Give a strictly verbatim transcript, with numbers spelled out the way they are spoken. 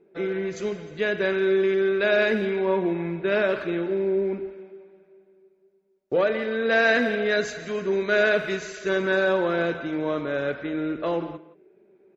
سجدا لله وهم داخرون ولله يسجد ما في السماوات وما في الأرض